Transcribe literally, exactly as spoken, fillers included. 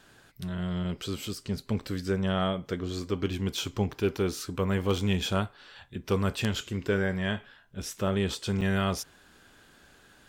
Przede wszystkim z punktu widzenia tego, że zdobyliśmy trzy punkty, to jest chyba najważniejsze i to na ciężkim terenie. Stal jeszcze nie raz